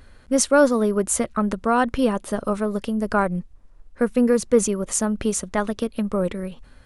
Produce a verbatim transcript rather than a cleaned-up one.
Miss Rosalie would sit on the broad piazza overlooking the garden, her fingers busy with some piece of delicate embroidery.